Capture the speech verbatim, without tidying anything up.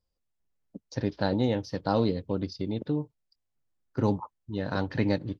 ceritanya yang saya tahu ya, kalau di sini tuh gerobaknya angkringan itu